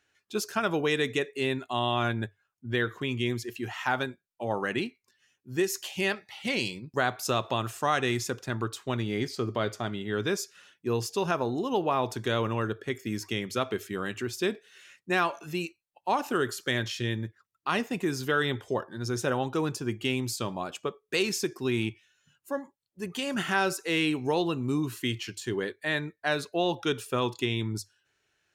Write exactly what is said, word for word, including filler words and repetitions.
just kind of a way to get in on their Queen games if you haven't already. This campaign wraps up on Friday, September twenty-eighth. So that by the time you hear this, you'll still have a little while to go in order to pick these games up if you're interested. Now, the author expansion, I think, is very important. And as I said, I won't go into the game so much, but basically, from the game has a roll and move feature to it. And as all good Feld games